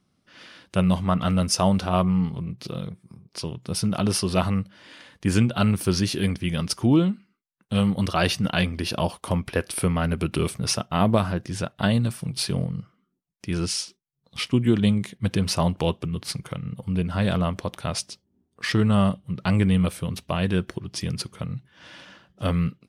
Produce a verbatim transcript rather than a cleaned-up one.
dann nochmal einen anderen Sound haben und äh, so. Das sind alles so Sachen, die sind an für sich irgendwie ganz cool ähm, und reichen eigentlich auch komplett für meine Bedürfnisse. Aber halt diese eine Funktion, dieses Studio Link mit dem Soundboard benutzen können, um den High Alarm Podcast schöner und angenehmer für uns beide produzieren zu können. Ähm,